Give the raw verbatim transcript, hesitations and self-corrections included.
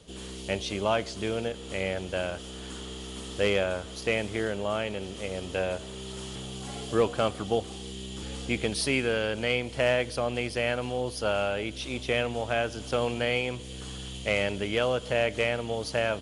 and she likes doing it. And uh, they uh, stand here in line and, and uh, real comfortable. You can see the name tags on these animals. Uh, each, each animal has its own name, and the yellow tagged animals have